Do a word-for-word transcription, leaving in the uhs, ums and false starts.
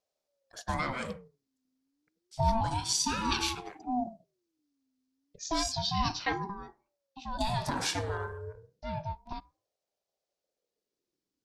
可爱，我觉得鞋也是的。鞋其实也差不多。你说你还有早市吗？